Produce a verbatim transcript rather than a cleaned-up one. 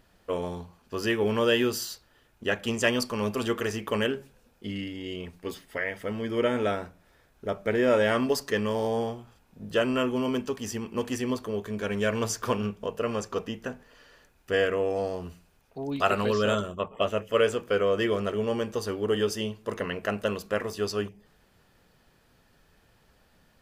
Pero, pues digo, uno de ellos ya quince años con nosotros, yo crecí con él y pues fue, fue muy dura la, la pérdida de ambos que no, ya en algún momento quisimos, no quisimos como que encariñarnos con otra mascotita, pero Uy, qué para no volver a, pesar. a pasar por eso, pero digo, en algún momento seguro yo sí, porque me encantan los perros, yo soy